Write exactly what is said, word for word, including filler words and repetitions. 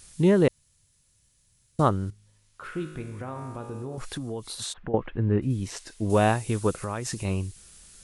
Nearly the sun, creeping round by the north towards the spot in the east where he would rise again.